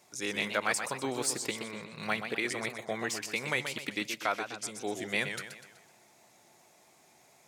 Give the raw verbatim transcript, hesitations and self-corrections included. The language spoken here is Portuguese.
Ainda mais quando você tem uma empresa, um e-commerce que tem uma equipe dedicada de desenvolvimento,